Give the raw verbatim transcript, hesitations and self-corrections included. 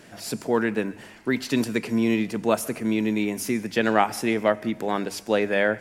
supported and reached into the community to bless the community and see the generosity of our people on display there.